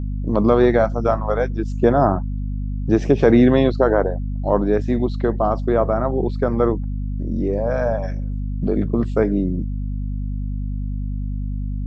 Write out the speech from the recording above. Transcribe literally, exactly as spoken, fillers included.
मतलब एक ऐसा जानवर है जिसके ना जिसके शरीर में ही उसका घर है। और जैसे ही उसके पास कोई आता है ना वो उसके अंदर। ये बिल्कुल सही।